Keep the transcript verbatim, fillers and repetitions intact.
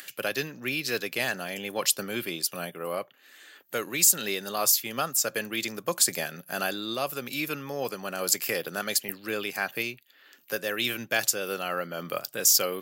but I didn't read it again. I only watched the movies when I grew up. But recently, in the last few months, I've been reading the books again, and I love them even more than when I was a kid, and that makes me really happy that they're even better than I remember. They're so